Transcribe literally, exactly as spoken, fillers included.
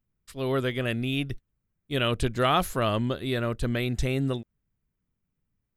floor they're going to need, you know, to draw from, you know, to maintain the